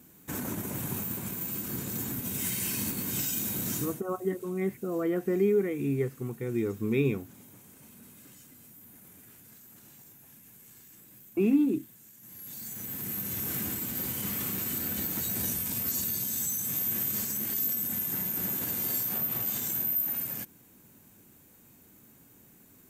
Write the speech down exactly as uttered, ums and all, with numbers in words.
No se vaya con eso, váyase libre y es como que, Dios mío. Y